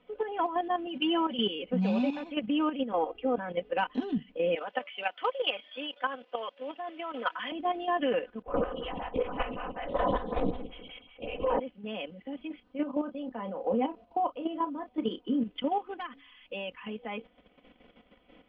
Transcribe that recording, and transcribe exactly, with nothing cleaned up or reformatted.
本当にお花見日和、そしてお出かけ日和の今日なんですが、ねうんえー、私は鳥江シーカンと東山病院の間にあるところにやってまいりました。えー、ここですね、武蔵府中法人会の親子映画祭り in 調布が、えー、開催